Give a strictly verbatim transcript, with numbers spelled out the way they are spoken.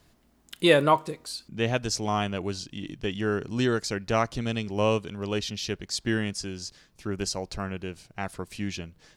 Yeah, Noctics. They had this line that was that your lyrics are documenting love and relationship experiences through this alternative Afrofusion.